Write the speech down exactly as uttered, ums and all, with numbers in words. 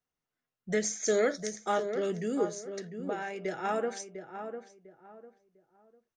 Desserts are produced by the out of